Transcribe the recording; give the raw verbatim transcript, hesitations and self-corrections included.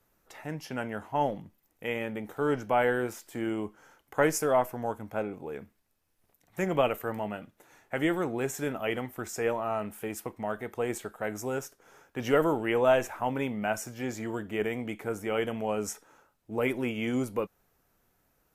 tension on your home and encourage buyers to price their offer more competitively. Think about it for a moment. Have you ever listed an item for sale on Facebook Marketplace or Craigslist? Did you ever realize how many messages you were getting because the item was lightly used but